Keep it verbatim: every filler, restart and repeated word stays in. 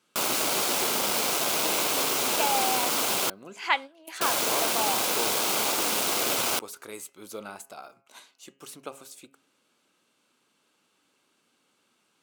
Mai mult? Dar mi habi să mă... Poți să crezi pe zona asta. Și pur și simplu a fost fic